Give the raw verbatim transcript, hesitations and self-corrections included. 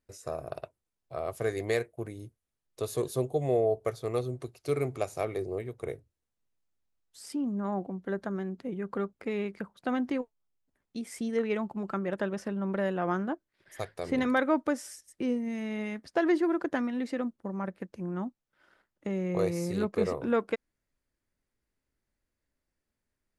a, a Freddie Mercury. Entonces son, son como personas un poquito irreemplazables, ¿no? Yo creo. Sí, no, completamente. Yo creo que, que justamente igu- y sí debieron como cambiar tal vez el nombre de la banda. Sin Exactamente. embargo, pues, eh, pues tal vez yo creo que también lo hicieron por marketing, ¿no? Pues Eh, sí, lo que, es- pero lo que